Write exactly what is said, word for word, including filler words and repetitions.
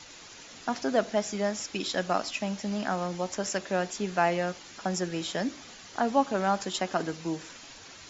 After the President's speech about strengthening our water security via conservation, I walked around to check out the booth.